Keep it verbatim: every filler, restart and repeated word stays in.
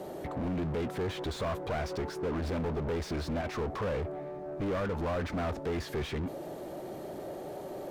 wounded baitfish to soft plastics that resemble the base's natural prey, the art of largemouth bass fishing